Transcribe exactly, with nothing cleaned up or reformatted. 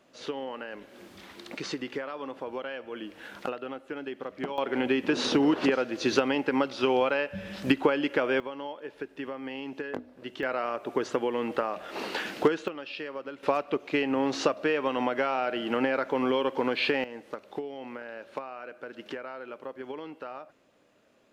che si dichiaravano favorevoli alla donazione dei propri organi o dei tessuti era decisamente maggiore di quelli che avevano effettivamente dichiarato questa volontà. Questo nasceva dal fatto che non sapevano, magari non era con loro conoscenza, come fare per dichiarare la propria volontà